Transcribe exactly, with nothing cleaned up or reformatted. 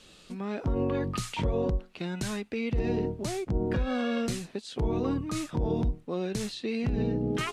Am I under control? Can I beat it? Wake up. If it's swallowed me whole, would I see it?